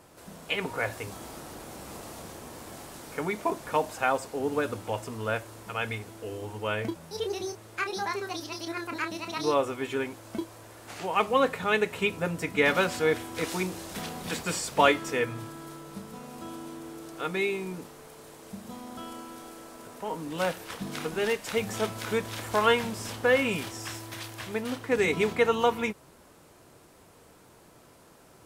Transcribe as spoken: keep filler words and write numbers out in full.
Animal Crossing. Can we put Cop's house all the way at the bottom left? And I mean all the way. Well, as a visualing. Well, I want to kind of keep them together, so if, if we... Just to spite him. I mean... Bottom left, but then it takes up good prime space. I mean, look at it. He'll get a lovely...